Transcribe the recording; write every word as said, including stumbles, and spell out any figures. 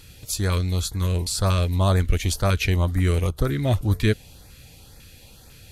odnosno sa malim pročistačima biorotorima u tijeku